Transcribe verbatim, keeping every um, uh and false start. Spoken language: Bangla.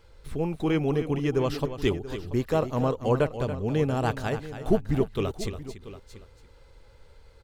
ফোন করে মনে করিয়ে দেওয়া সত্ত্বেও বেকার আমার অর্ডারটা মনে না রাখায় খুব বিরক্ত লাগছিল।